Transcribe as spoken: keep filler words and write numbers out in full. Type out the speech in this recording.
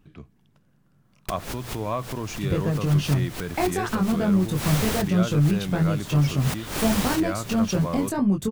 Αυτό το άκρος ιερότατο και υπερφιέστατο έργο χρειάζεται μεγάλη προσοχή και άκρα σοβαρότητα.